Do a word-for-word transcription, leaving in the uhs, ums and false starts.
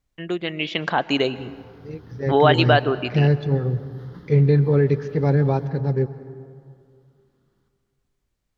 To generation खाती रहेगी। वो एग्जैक्टली वाली भाई। बात होती थी। खैर छोड़ो, इंडियन पॉलिटिक्स के बारे में बात करना